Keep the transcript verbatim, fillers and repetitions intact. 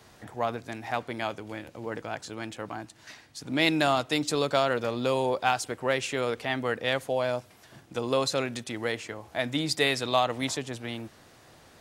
rather than helping out the wind, vertical axis wind turbines. So the main uh, things to look at are the low aspect ratio, the cambered airfoil, the low solidity ratio. And these days, a lot of research is being